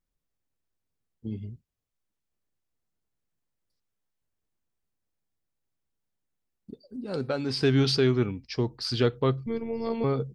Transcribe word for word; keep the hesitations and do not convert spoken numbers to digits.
Hı hı. Yani ben de seviyor sayılırım. Çok sıcak bakmıyorum ona ama